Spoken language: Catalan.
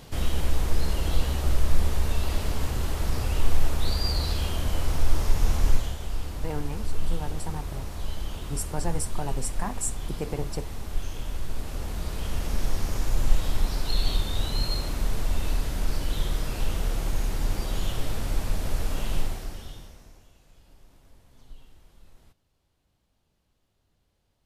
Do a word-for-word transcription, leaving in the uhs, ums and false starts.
Reuneix jugadors amateurs, disposa d'escola d'escacs i té per objectiu